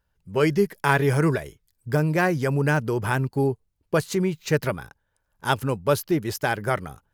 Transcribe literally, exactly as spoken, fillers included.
वैदिक आर्यहरूलाई गङ्गा यमुना दोभानको पश्चिमी क्षेत्रमा आफ्नो बस्ती विस्तार गर्न